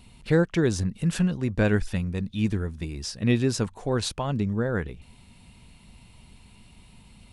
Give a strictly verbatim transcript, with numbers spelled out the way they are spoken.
Character is an infinitely better thing than either of these, and it is of corresponding rarity.